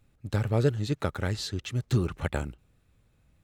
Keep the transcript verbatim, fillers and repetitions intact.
دروازن ہنزِ کٕکرایہ سۭتۍ چھےٚ مےٚ تۭر پھٹان۔